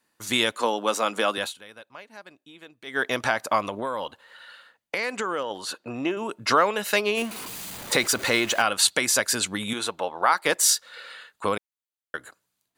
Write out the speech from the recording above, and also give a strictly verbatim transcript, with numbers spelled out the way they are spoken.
vehicle was unveiled yesterday that might have an even bigger impact on the world. Anduril's new drone thingy takes a page out of SpaceX's reusable rockets. Quoting,